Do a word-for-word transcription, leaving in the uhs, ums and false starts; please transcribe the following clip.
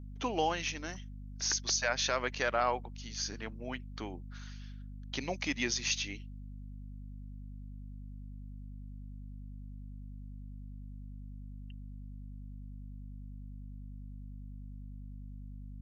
muito longe, né? Você achava que era algo que seria muito... que nunca iria existir.